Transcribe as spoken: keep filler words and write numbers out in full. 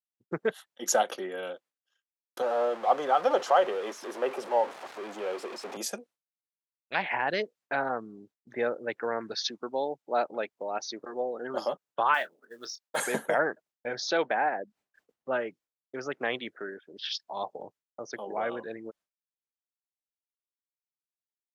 Exactly, yeah. But um, I mean, I've never tried it. Is is Maker's Mark? Is, you know, is it, is it decent? I had it um the like around the Super Bowl, like the last Super Bowl, and it was uh-huh. vile. It was it burnt. It was so bad. Like it was like ninety proof. It was just awful. I was like, oh, why wow. would anyone?